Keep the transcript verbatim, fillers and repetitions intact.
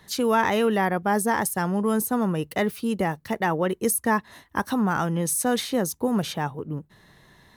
cewa a yau Laraba za a samu ruwan sama mai ƙarfi da kaɗawar iska a kan ma'aunin Celsius goma sha hudu.